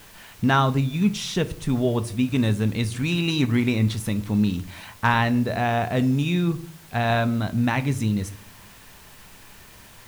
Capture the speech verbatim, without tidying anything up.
Now, the huge shift towards veganism is really, really interesting for me. And uh, a new um, magazine is